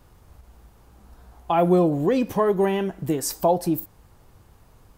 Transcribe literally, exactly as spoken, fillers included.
I will reprogram this faulty